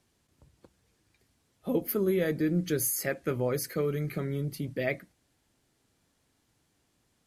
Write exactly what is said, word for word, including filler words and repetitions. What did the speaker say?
Hopefully I didn't just set the voice coding community back